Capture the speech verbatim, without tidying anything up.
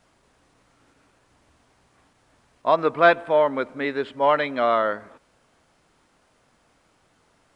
On the platform with me this morning are